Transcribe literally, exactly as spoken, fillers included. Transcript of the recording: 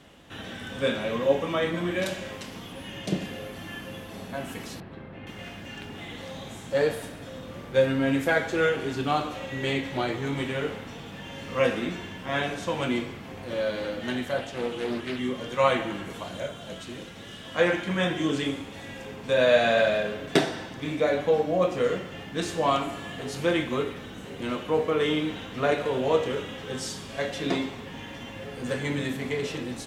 Then I will open my humidor and fix it. If the manufacturer is not make my humidor ready, and so many uh, manufacturers, they will give you a dry humidifier actually. I recommend using the glycol water. This one, it's very good. You know, propylene glycol water, it's actually the humidification, it's